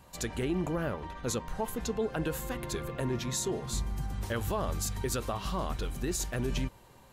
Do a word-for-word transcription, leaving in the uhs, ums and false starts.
to gain ground as a profitable and effective energy source. Ervans is at the heart of this energy